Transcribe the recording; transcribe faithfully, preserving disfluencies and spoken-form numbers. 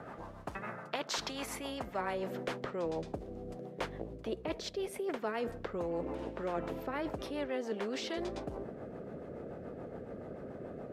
H T C Vive Pro. The H T C Vive Pro brought five K resolution,